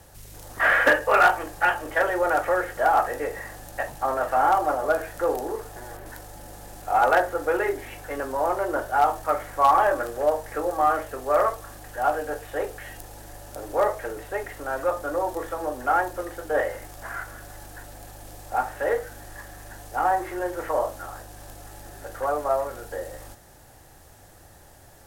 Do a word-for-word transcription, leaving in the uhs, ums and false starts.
Well, I can, I can tell you when I first started it, on a farm when I left school. I left the village in the morning at half past five and walked two miles to work, started at six and worked till six, and I got the noble sum of ninepence a day. That's it. Nine shillings a fortnight for twelve hours a day.